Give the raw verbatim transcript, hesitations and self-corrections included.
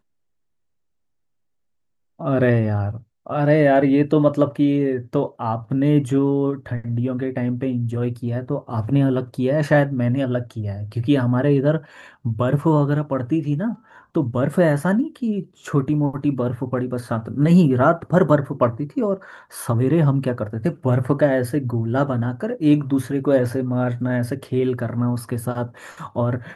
अरे यार, अरे यार, ये तो मतलब कि तो आपने जो ठंडियों के टाइम पे एंजॉय किया है तो आपने अलग किया है, शायद मैंने अलग किया है, क्योंकि हमारे इधर बर्फ वगैरह पड़ती थी ना। तो बर्फ ऐसा नहीं कि छोटी मोटी बर्फ पड़ी बस, साथ नहीं, रात भर बर्फ पड़ती थी। और सवेरे हम क्या करते थे, बर्फ का ऐसे गोला बनाकर एक दूसरे को ऐसे मारना, ऐसे खेल करना उसके साथ। और